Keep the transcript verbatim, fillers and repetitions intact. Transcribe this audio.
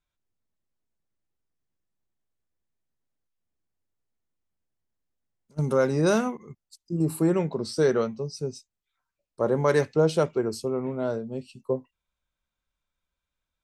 En realidad, sí, fui en un crucero, entonces paré en varias playas, pero solo en una de México.